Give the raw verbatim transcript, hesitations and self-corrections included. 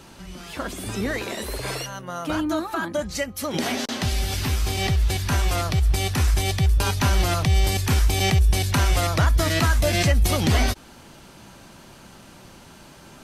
You're serious. I'm a Game on. The gentleman. I'm a, I'm a, I'm a, I'm a gentleman.